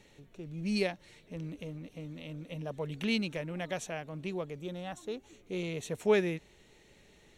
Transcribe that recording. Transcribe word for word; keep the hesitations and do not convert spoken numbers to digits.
que vivía en, en, en, en la policlínica, en una casa contigua que tiene A C E, eh, se fue de...